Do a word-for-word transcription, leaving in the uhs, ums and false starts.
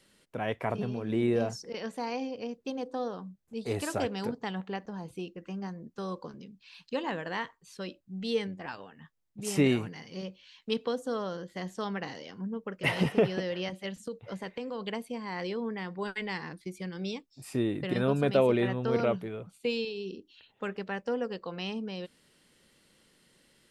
trae carne Sí, molida. es, eh, o sea, es- es- tiene todo. Y creo que me Exacto. gustan los platos así, que tengan todo condimento. Yo la verdad soy bien dragona, bien Sí. dragona. Eh, mi esposo se asombra, digamos, ¿no? Porque me dice que yo debería ser, sup- o sea, tengo, gracias a Dios, una buena fisionomía, Sí, pero mi tiene un esposo me dice, para metabolismo muy todo lo, rápido. sí, porque para todo lo que comes me